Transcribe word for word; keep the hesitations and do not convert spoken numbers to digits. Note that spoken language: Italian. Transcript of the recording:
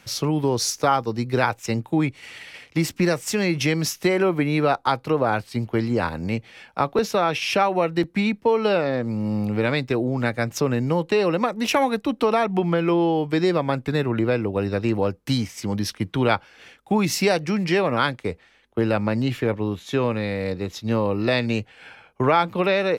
assoluto stato di grazia in cui l'ispirazione di James Taylor veniva a trovarsi in quegli anni. A questa Shower the People, ehm, veramente una canzone notevole, ma diciamo che tutto l'album lo vedeva mantenere un livello qualitativo altissimo di scrittura, cui si aggiungevano anche quella magnifica produzione del signor Lenny Rancorer